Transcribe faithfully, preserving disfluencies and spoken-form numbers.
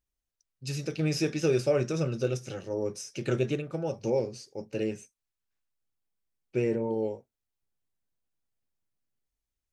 Yo siento que mis episodios favoritos son los de los tres robots, que creo que tienen como dos o tres, pero